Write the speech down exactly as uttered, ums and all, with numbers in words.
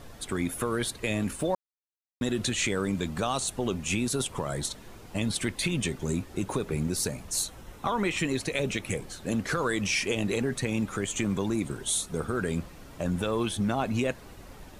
first and foremost committed to sharing the gospel of Jesus Christ and strategically equipping the saints. Our mission is to educate, encourage, and entertain Christian believers, the hurting, and those not yet